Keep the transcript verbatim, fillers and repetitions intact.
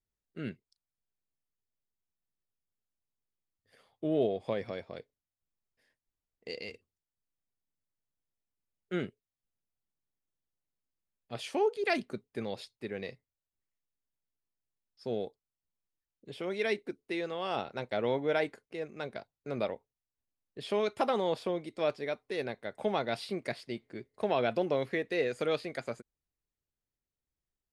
うん。おー、はいはいはい。え、え、うん。あ、将棋ライクってのを知ってるね。そう。将棋ライクっていうのは、なんかローグライク系、なんか、なんだろう。将ただの将棋とは違って、なんか駒が進化していく。駒がどんどん増えて、それを進化させ